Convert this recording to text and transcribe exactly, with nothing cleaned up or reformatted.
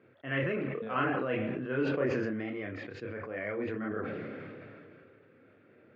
And I think on like those places in Manayunk specifically, I always remember